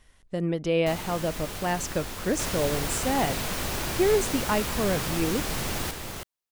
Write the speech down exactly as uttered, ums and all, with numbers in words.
Then Medea held up a flask of crystal and said, "Here is the ichor of youth.